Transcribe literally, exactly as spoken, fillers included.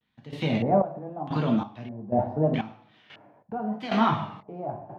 etter ferie og etter en lang koronaperiode, så det er bra. Dagens tema er